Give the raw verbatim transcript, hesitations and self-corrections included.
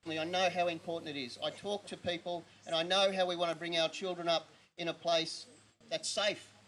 I know how important it is. I talk to people and I know how we want to bring our children up in a place that's safe